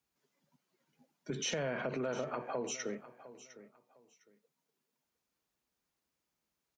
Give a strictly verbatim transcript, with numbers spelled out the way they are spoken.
The chair had leather upholstery.